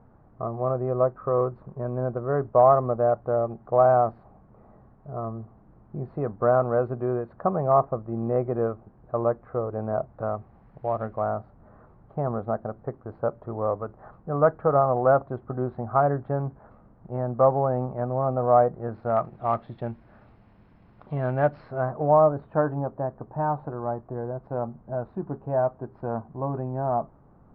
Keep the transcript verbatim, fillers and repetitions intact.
on one of the electrodes, and then at the very bottom of that um, glass um, you see a brown residue that's coming off of the negative electrode in that uh, water glass. The camera's not going to pick this up too well, but the electrode on the left is producing hydrogen and bubbling, and the one on the right is uh, oxygen. And that's uh, while it's charging up that capacitor right there, that's a, a supercap that's uh, loading up.